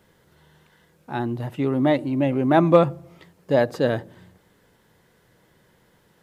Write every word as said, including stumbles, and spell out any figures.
And if you, rem you may remember that uh,